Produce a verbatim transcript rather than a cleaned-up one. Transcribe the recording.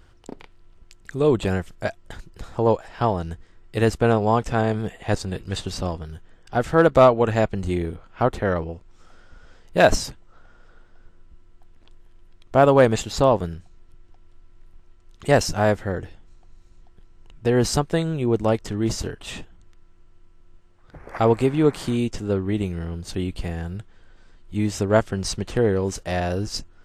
Hello, Jennifer. Uh, hello, Helen. It has been a long time, hasn't it, Mister Sullivan? I've heard about what happened to you. How terrible. Yes. By the way, Mister Sullivan. Yes, I have heard. There is something you would like to research. I will give you a key to the reading room so you can use the reference materials as